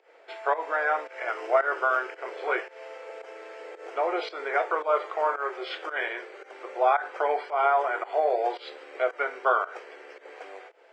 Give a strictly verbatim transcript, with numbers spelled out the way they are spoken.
is programmed and wire burned complete. Notice in the upper left corner of the screen, the black profile and holes have been burned.